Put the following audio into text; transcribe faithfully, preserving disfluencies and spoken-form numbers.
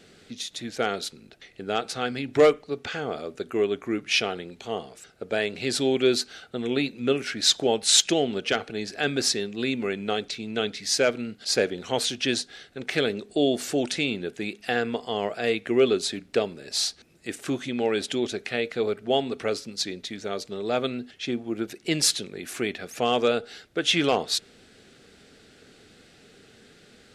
two thousand. In that time, he broke the power of the guerrilla group Shining Path. Obeying his orders, an elite military squad stormed the Japanese embassy in Lima in nineteen ninety-seven, saving hostages and killing all fourteen of the M R A guerrillas who'd done this. If Fukimori's daughter Keiko had won the presidency in two thousand eleven, she would have instantly freed her father, but she lost.